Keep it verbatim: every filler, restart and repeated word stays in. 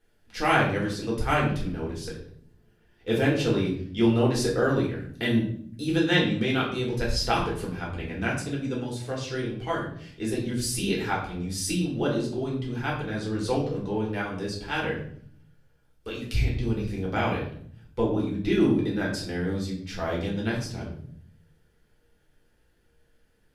trying every single time to notice it. Eventually, you'll notice it earlier. And even then, you may not be able to stop it from happening. And that's going to be the most frustrating part, is that you see it happening. You see what is going to happen as a result of going down this pattern. But you can't do anything about it. But what you do in that scenario is you try again the next time.